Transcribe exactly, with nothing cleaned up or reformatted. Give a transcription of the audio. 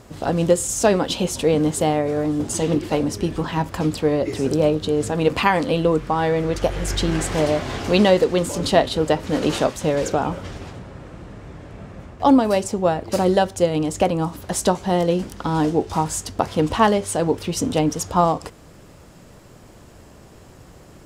I mean, there's so much history in this area and so many famous people have come through it through the ages. I mean, apparently Lord Byron would get his cheese here. We know that Winston Churchill definitely shops here as well. On my way to work, what I love doing is getting off a stop early. I walk past Buckingham Palace, I walk through St James's Park.